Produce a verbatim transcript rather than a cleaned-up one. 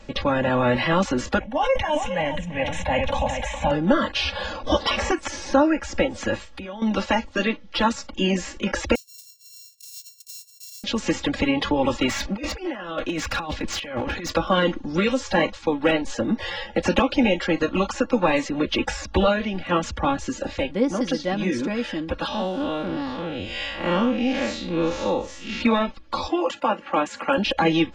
to own our own houses, but why does land and real estate cost so much? What makes it so expensive beyond the fact that it just is expensive? System fit into all of this. With me now is Carl Fitzgerald, who's behind Real Estate for Ransom. It's a documentary that looks at the ways in which exploding house prices affect this not is just a demonstration. you, but the whole... Oh, yes. If you are caught by the price crunch, are you